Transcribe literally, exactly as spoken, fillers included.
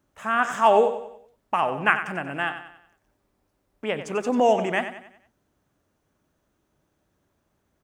ถ้าเขาเป่าหนักขนาดนั้นน่ะเปลี่ยนชุดละชั่วโมงดีไหม